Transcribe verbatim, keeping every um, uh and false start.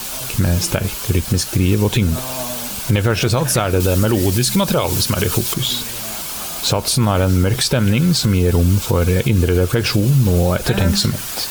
med sterkt rytmisk driv og tyngde. Men i første sats er det det melodiske materialet som er i fokus. Satsen har en mørk stemning som gir rom for indre refleksjon og ettertenksomhet.